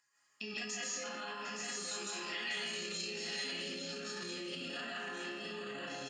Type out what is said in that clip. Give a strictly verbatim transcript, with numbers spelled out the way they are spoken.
In casa